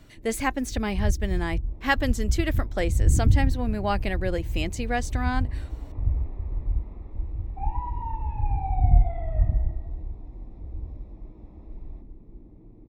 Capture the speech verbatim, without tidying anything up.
This happens to my husband and I. Happens in two different places. Sometimes when we walk in a really fancy restaurant.